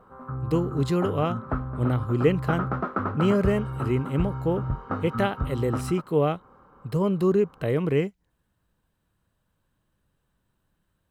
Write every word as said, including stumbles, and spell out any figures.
ᱫᱚ ᱩᱡᱟᱹᱲᱚᱜᱼᱟ ᱾ ᱚᱱᱟ ᱦᱩᱭ ᱞᱮᱱᱠᱷᱟᱱ ᱱᱤᱭᱟᱹ ᱨᱮᱱ ᱨᱤᱱ ᱮᱢᱚᱜ ᱠᱚ ᱮᱴᱟᱜ ᱮᱞᱹᱮᱞᱹᱥᱤᱹ ᱠᱚᱣᱟᱜ ᱫᱷᱚᱱ ᱫᱩᱨᱤᱵᱽ ᱛᱟᱭᱚᱢ ᱨᱮ